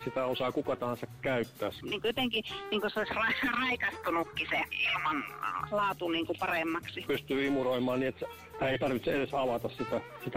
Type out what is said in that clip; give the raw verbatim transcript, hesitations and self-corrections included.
Sitä osaa kuka tahansa käyttää. Niin jotenkin niin se olisi raikastunutkin se ilman laatu niin paremmaksi. Pystyy imuroimaan niin, että ei tarvitse edes avata sitä, sitä